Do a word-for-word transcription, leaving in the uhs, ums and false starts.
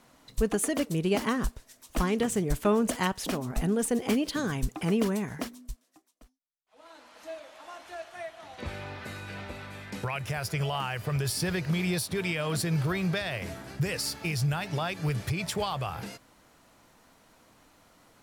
with the Civic Media app. Find us in your phone's app store and listen anytime, anywhere. Broadcasting live from the Civic Media Studios in Green Bay, this is Nightlight with Pete Schwaba.